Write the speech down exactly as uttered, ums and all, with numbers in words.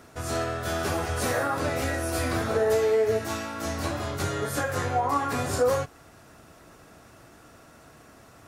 Tell me it's too late. Was everyone so